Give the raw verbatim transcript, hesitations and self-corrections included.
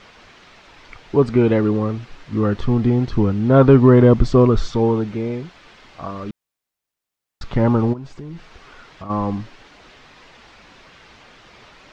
What's good, everyone? You are tuned in to another great episode of Soul of the Game. Uh, Cameron Winston. Um,